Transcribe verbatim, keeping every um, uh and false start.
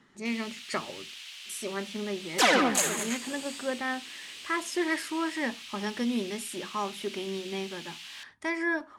件上去找喜欢听的一些歌，因为他那个歌单，他虽然说是好像根据你的喜好去给你那个的，但是